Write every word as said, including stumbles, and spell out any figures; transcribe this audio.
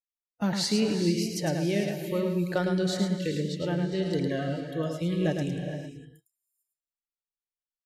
Así Luis Xavier fue ubicándose entre los grandes de la actuación latina.